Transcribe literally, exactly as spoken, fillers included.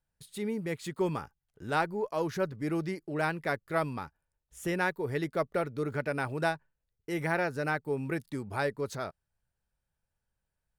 पश्चिमी मेक्सिकोमा लागुऔषध विरोधी उडानका क्रममा सेनाको हेलिकप्टर दुर्घटना हुँदा एघार जनाको मृत्यु भएको छ।